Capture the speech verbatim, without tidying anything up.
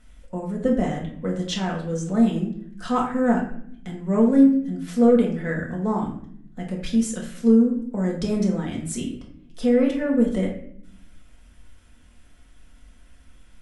over the bed where the child was laying, caught her up, and rolling and floating her along like a piece of flue or a dandelion seed, carried her with it